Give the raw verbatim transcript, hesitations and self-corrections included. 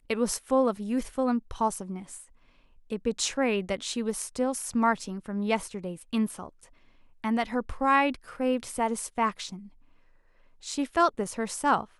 It was full of youthful impulsiveness. It betrayed that she was still smarting from yesterday's insult, and that her pride craved satisfaction. She felt this herself,